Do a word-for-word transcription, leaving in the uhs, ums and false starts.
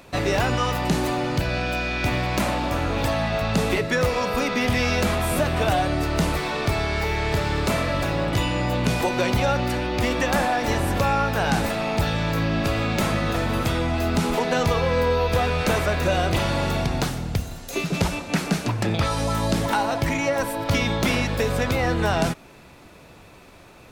Пепел выбелит закат, пуганет беда незвана удалого казака. А крест кипит измена.